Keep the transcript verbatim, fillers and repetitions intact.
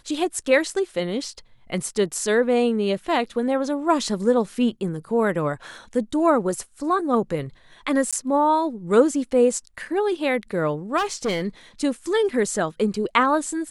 She had scarcely finished and stood surveying the effect when there was a rush of little feet in the corridor. The door was flung open, and a small, rosy-faced, curly-haired girl rushed in to fling herself into Allison's